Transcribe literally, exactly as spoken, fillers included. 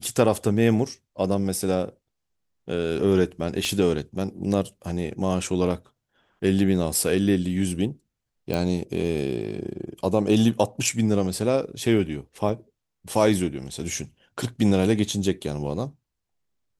İki tarafta memur. Adam mesela e, öğretmen, eşi de öğretmen. Bunlar hani maaş olarak elli bin alsa elli elli yüz bin. Yani e, adam elli altmış bin lira mesela şey ödüyor. Fa- faiz ödüyor mesela düşün. kırk bin lirayla geçinecek yani bu adam.